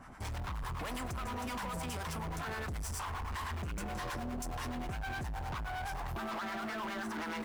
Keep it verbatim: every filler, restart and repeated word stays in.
When you come in, you go see your true colors. One of the ways to make